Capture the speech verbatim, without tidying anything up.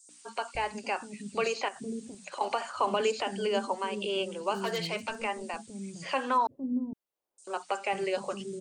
ประกันกับบริษัทของของบริษัทเรือของมายเองหรือว่าเขาจะใช้ประกันแบบข้างนอกสำหรับประกันเรือคน